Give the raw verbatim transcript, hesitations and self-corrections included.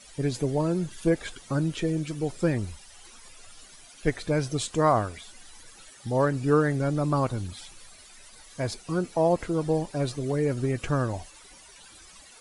It is the one fixed, unchangeable thing, fixed as the stars, more enduring than the mountains, as unalterable as the way of the Eternal.